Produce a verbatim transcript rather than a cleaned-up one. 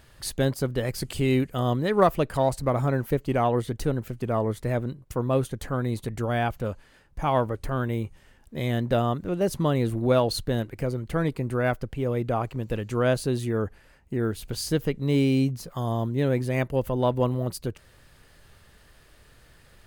expensive to execute. Um, they roughly cost about one hundred fifty dollars to two hundred fifty dollars to have for most attorneys to draft a power of attorney. And um, this money is well spent because an attorney can draft a P O A document that addresses your your specific needs. Um, you know, example, if a loved one wants to